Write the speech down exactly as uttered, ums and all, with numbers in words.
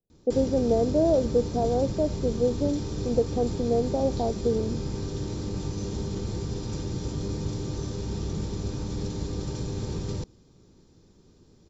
It is a member of the Tarasov division in the Continental Harpoon.